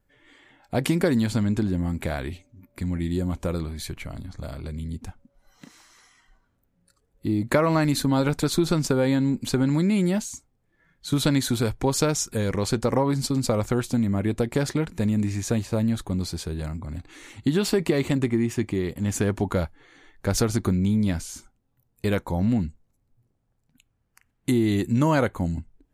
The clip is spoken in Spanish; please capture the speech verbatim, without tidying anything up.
a quien cariñosamente le llamaban Carrie, que moriría más tarde a los dieciocho años, la, la niñita. Y Caroline y su madrastra Susan se, veían, se ven muy niñas. Susan y sus esposas, eh, Rosetta Robinson, Sarah Thurston y Marietta Kessler, tenían dieciséis años cuando se sellaron con él. Y yo sé que hay gente que dice que en esa época casarse con niñas era común. Y no era común.